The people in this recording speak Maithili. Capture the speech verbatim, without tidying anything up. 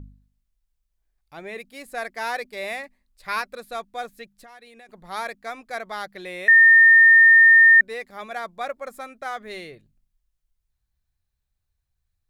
अमेरिकी सरकारकेँ छात्रसभ पर शिक्षा ऋणक भार कम करबाक लेल देखि हमरा बड़ प्रसन्नता भेल।